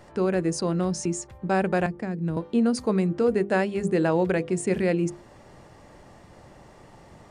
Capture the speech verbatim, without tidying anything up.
directora de Zoonosis, Bárbara Cagno, y nos comentó detalles de la obra que se realizó.